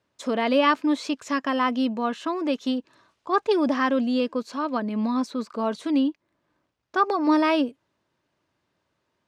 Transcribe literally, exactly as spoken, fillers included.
छोराले आफ्नो शिक्षाका लागि वर्षौँदेखि कति उधारो लिएको छ भन्ने महसुस गर्छु नि, तब मलाई